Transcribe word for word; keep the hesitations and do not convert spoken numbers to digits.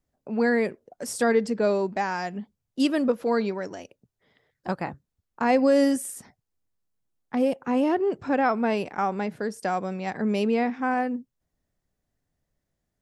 where it started to go bad even before you were late. Okay. I was I I hadn't put out my out my first album yet, or maybe I had.